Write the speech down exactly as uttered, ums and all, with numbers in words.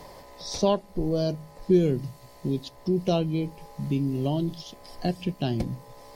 Shots were paired with two targets being launched at a time.